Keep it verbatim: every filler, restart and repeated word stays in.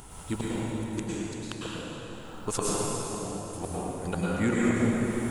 You with a and a beautiful